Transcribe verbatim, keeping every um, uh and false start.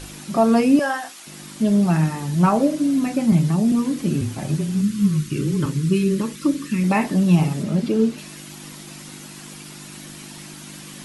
Có lý á, nhưng mà nấu mấy cái này nấu nướng thì phải kiểu động viên đốc thúc hai bác ở nhà nữa chứ.